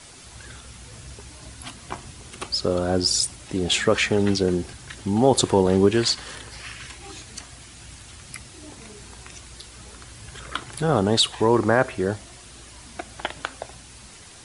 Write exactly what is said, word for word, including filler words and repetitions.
So it has the instructions in multiple languages. Oh, a nice road map here.